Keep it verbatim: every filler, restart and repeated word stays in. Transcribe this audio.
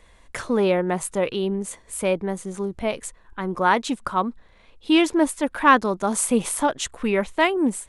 "Claire, Mister Ames," said Missus Lupex, "I'm glad you've come. Here's Mister Cradle does say such queer things."